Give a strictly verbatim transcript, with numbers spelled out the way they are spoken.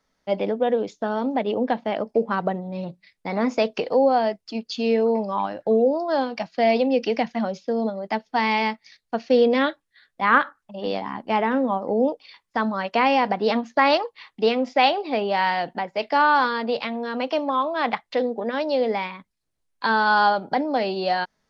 Tại thì lúc đó buổi sớm bà đi uống cà phê ở khu Hòa Bình nè, là nó sẽ kiểu uh, chill chill ngồi uống ờ, cà phê giống như kiểu cà phê hồi xưa mà người ta pha pha phin á. Đó thì là ra đó ngồi uống, xong rồi cái à, bà đi ăn sáng. Đi ăn sáng thì à, bà sẽ có à, đi ăn à, mấy cái món à, đặc trưng của nó như là ờ, bánh mì